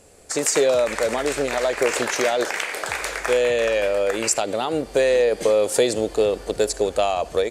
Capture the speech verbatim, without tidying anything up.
Găsiți pe Marius Mihalache Oficial pe Instagram, pe Facebook puteți căuta proiect.